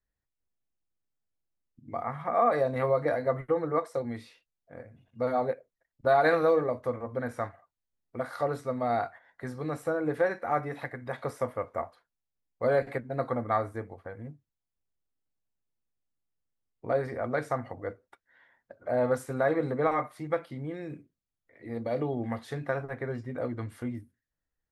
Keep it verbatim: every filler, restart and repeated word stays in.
ما- اه يعني هو جا- جاب لهم الوكسه ومشي، يعني ضيع علي ضيع علينا دوري الابطال، ربنا يسامحه. في الاخر خالص لما كسبونا السنه اللي فاتت قعد يضحك الضحكه الصفراء بتاعته، ولكننا كنا بنعذبه، فاهمين. الله يز... الله يسامحه بجد. آه بس اللعيب اللي بيلعب فيه باك يمين بقاله ماتشين ثلاثه كده جديد قوي، دومفريز.